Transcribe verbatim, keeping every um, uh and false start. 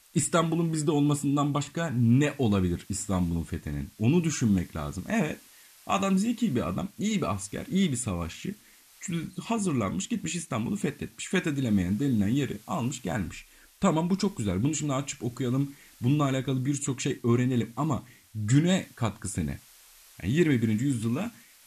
İstanbul'un bizde olmasından başka ne olabilir İstanbul'un fethinin? Onu düşünmek lazım. Evet, adam zeki bir adam, iyi bir asker, iyi bir savaşçı. Hazırlanmış, gitmiş İstanbul'u fethetmiş. Fethedilemeyen denilen yeri almış gelmiş. Tamam, bu çok güzel. Bunu şimdi açıp okuyalım. Bununla alakalı birçok şey öğrenelim. Ama güne katkısı ne? Yani yirmi birinci yüzyıla